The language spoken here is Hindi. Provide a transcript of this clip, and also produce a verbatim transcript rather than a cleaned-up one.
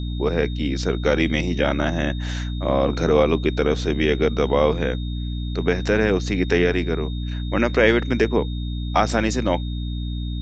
वो है कि सरकारी में ही जाना है, और घर वालों की तरफ से भी अगर दबाव है तो बेहतर है उसी की तैयारी करो। वरना प्राइवेट में देखो, आसानी से नौकरी